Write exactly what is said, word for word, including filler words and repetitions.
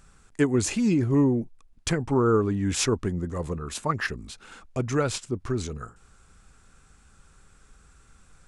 It was he who, temporarily usurping the governor's functions, addressed the prisoner.